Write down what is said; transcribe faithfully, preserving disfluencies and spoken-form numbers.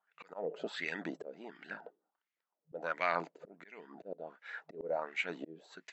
kunde också se en bit av himlen. Men den var alltför grumlad av det orangea ljuset